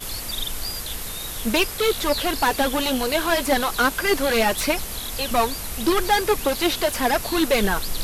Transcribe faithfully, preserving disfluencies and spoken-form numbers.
ব্যক্তির চোখের পাতাগুলি মনে হয় যেন আঁকড়ে ধরে আছে এবং দুর্দান্ত প্রচেষ্টা ছাড়া খুলবে না।